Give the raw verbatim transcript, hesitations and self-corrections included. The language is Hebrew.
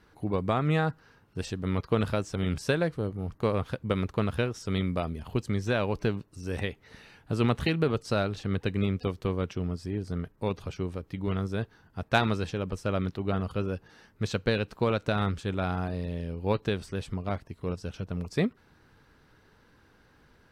קובה במיה, זה שבמתכון אחד שמים סלק, ובמתכון אחר שמים במיה. חוץ מזה, הרוטב זהה. אז הוא מתחיל בבצל שמתגנים טוב טוב עד שהוא מזיז, זה מאוד חשוב, הטיגון הזה. הטעם הזה של הבצל המתוגן אחרי זה משפר את כל הטעם של הרוטב סלש מרק, תקראו לזה איך שאתם רוצים.